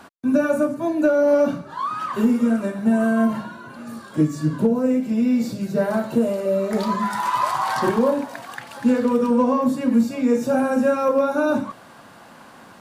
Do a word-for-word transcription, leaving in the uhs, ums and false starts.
다섯 번 더 이겨내면 끝이 보이기 시작해. 그리고 예고도 없이 무시게 찾아와